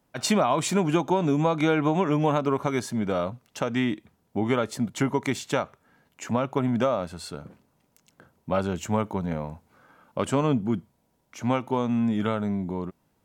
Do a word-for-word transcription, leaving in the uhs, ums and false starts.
아침 아홉 시는 무조건 음악 앨범을 응원하도록 하겠습니다. 차디 목요일 아침도 즐겁게 시작. 주말권입니다 하셨어요. 맞아요. 주말권이에요. 아, 저는 뭐 주말권이라는 거를